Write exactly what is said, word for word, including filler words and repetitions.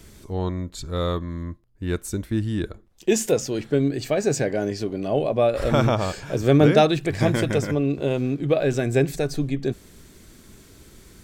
Und ähm, jetzt sind wir hier. Ist das so? Ich bin, ich weiß es ja gar nicht so genau, aber ähm, also wenn man nee? dadurch bekannt wird, dass man ähm, überall seinen Senf dazu gibt,